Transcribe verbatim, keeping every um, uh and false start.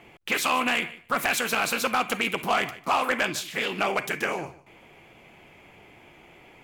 Kisone, Professor's ass is about to be deployed. Call Ribbons, she'll know what to do.